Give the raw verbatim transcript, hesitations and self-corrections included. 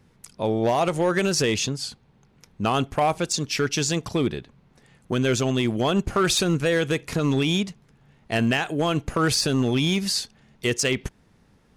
A lot of organizations, nonprofits and churches included, when there's only one person there that can lead, and that one person leaves, it's a